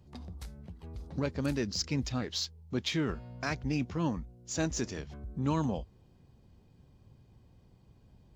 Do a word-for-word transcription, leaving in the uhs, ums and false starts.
Recommended skin types: mature, acne-prone, sensitive, normal.